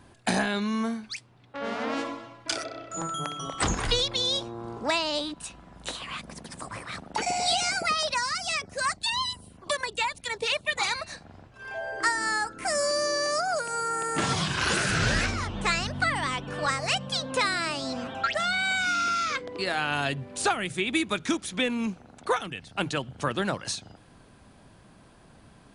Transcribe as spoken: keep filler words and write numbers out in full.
Um... Phoebe! Wait! You ate all your cookies? But my dad's gonna pay for them! Oh, cool! Time for our quality time! Ah! Yeah, sorry, Phoebe, but Coop's been grounded until further notice.